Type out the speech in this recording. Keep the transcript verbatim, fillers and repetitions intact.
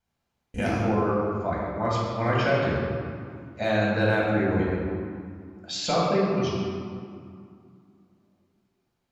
Yeah. for like once when I checked in, and then after you're leaving. Something was